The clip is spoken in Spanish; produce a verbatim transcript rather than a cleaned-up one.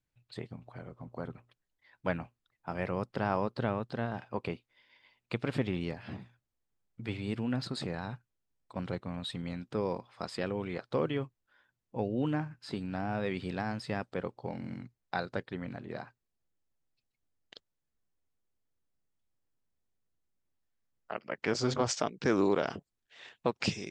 Sí, concuerdo, concuerdo. Bueno, a ver, otra, otra, otra. Ok, ¿qué preferiría? ¿Vivir una sociedad con reconocimiento facial obligatorio o una sin nada de vigilancia, pero con alta criminalidad? La verdad que eso es bastante dura. Ok,